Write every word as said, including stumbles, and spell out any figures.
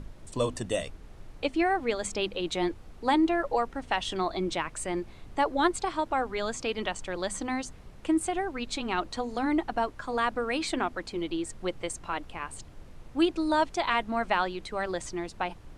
Flow today. If you're a real estate agent, lender, or professional in Jackson that wants to help our real estate investor listeners, consider reaching out to learn about collaboration opportunities with this podcast. We'd love to add more value to our listeners by